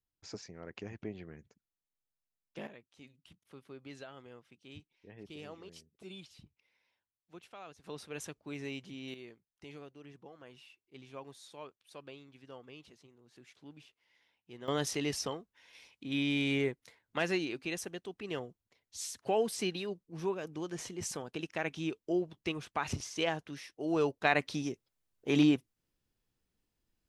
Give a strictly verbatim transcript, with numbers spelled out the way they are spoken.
Nossa senhora, que arrependimento. Cara, que, que foi, foi bizarro mesmo. Eu Fiquei, Que fiquei realmente arrependimento. triste. Vou te falar, você falou sobre essa coisa aí de tem jogadores bons, mas eles jogam só, só bem individualmente, assim, nos seus clubes e não na seleção. E mas aí, eu queria saber a tua opinião. S- Qual seria o o jogador da seleção? Aquele cara que ou tem os passes certos, ou é o cara que ele